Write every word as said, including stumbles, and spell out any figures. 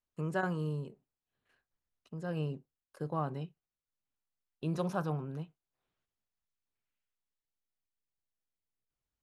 굉장히, 굉장히 그거 하네. 인정사정 없네.